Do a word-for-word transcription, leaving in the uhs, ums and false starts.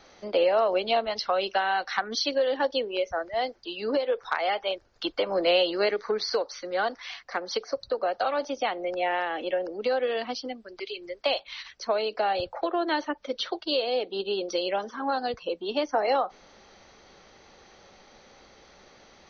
인데요. 왜냐하면 저희가 감식을 하기 위해서는 유해를 봐야 되기 때문에 유해를 볼 수 없으면 감식 속도가 떨어지지 않느냐 이런 우려를 하시는 분들이 있는데 저희가 이 코로나 사태 초기에 미리 이제 이런 상황을 대비해서요.